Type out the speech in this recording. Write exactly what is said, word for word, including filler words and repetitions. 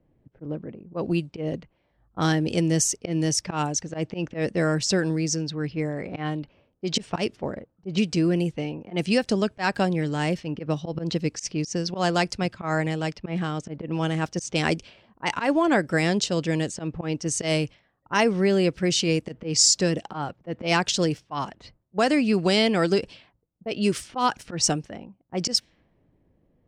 for liberty, what we did um, in this in this cause, because I think there there are certain reasons we're here. And did you fight for it? Did you do anything? And if you have to look back on your life and give a whole bunch of excuses, well, I liked my car and I liked my house, I didn't want to have to stand. I, I, I want our grandchildren at some point to say, I really appreciate that they stood up, that they actually fought. Whether you win or lose, that you fought for something. I just